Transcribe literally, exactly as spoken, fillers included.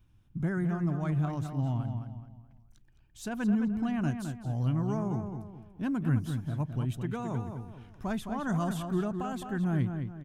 Buried on the White House lawn. Seven new planets, all in a row. Immigrants have a place to go. Price Waterhouse screwed up Oscar night.